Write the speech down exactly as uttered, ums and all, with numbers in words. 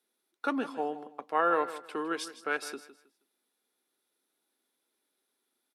Coming home, a pair of tourists passed.